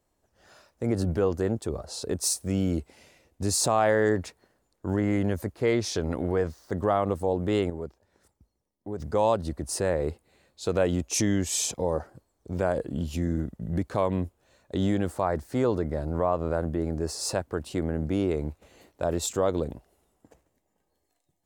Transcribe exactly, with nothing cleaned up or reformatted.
I think it's built into us. It's the desired reunification with the ground of all being, with with God, you could say, so that you choose, or that you become a unified field again, rather than being this separate human being that is struggling.